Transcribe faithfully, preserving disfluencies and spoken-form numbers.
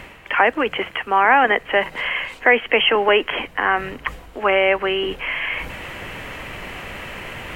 October, which is tomorrow, and it's a very special week um, where we